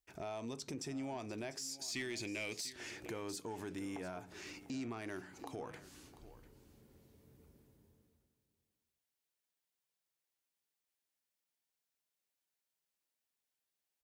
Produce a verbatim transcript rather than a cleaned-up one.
Um, let's continue on. The next series of notes goes over the uh, E minor chord.